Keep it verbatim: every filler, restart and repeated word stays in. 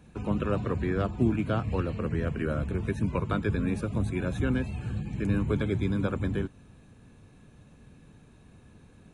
contra la propiedad pública o la propiedad privada. Creo que es importante tener esas consideraciones, teniendo en cuenta que tienen de repente